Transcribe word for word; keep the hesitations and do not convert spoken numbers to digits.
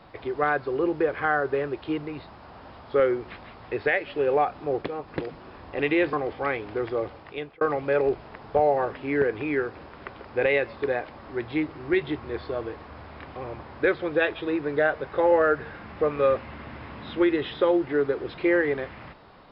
Like it rides a little bit higher than the kidneys, so it's actually a lot more comfortable. And it is an internal frame. There's a internal metal bar here and here that adds to that rigid, rigidness of it. Um, this one's actually even got the card from the Swedish soldier that was carrying it